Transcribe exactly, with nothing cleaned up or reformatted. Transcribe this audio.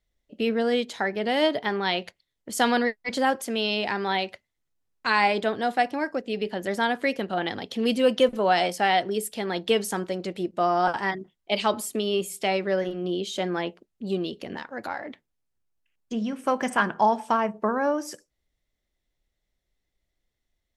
be really targeted. And like, if someone reaches out to me, I'm like, I don't know if I can work with you because there's not a free component. Like, can we do a giveaway? So I at least can like give something to people, and it helps me stay really niche and like unique in that regard. Do you focus on all five boroughs?